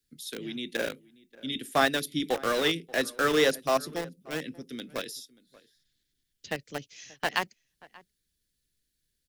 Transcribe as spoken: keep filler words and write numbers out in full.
So yeah. we need to you need to find those people early, as early as possible, right, and put them in place. Totally. I, I,